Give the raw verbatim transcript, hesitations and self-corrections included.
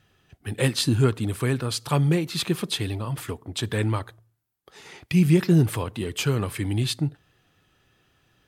men altid hørt dine forældres dramatiske fortællinger om flugten til Danmark. Det er i virkeligheden for direktøren og feministen